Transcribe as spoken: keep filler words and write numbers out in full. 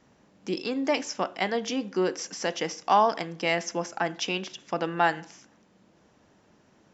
the index for energy goods such as oil and gas was unchanged for the month